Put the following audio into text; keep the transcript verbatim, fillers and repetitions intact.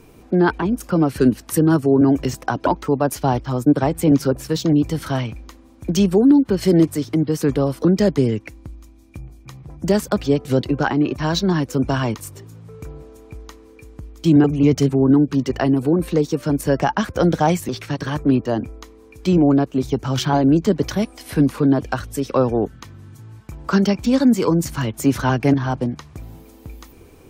Eine eins Komma fünf Zimmer Wohnung ist ab Oktober zweitausenddreizehn zur Zwischenmiete frei. Die Wohnung befindet sich in Düsseldorf-Unterbilk. Das Objekt wird über eine Etagenheizung beheizt. Die möblierte Wohnung bietet eine Wohnfläche von ca. achtunddreißig Quadratmetern. Die monatliche Pauschalmiete beträgt fünfhundertachtzig Euro. Kontaktieren Sie uns, falls Sie Fragen haben.